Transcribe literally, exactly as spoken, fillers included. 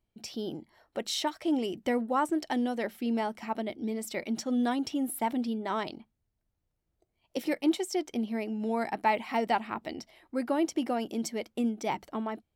But shockingly, there wasn't another female cabinet minister until nineteen seventy-nine. If you're interested in hearing more about how that happened, we're going to be going into it in depth on my